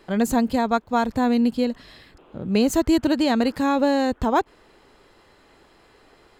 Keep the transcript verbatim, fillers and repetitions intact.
මරණ සංඛ්‍යාවක් වාර්තා වෙන්නේ කියලා. මේ සතිය තුළදී ඇමරිකාව තවත්